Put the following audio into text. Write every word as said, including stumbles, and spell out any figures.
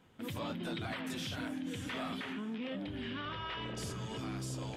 for the light to shine. Uh, so high, so